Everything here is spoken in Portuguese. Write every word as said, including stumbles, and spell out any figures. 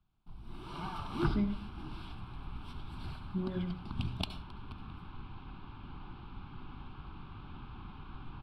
Sim. Mesmo.